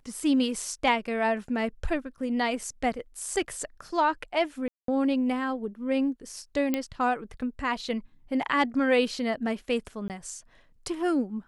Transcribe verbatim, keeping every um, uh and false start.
to see me stagger out of my perfectly nice bed at six o'clock every morning now would wring the sternest heart with compassion and admiration at my faithfulness, to whom,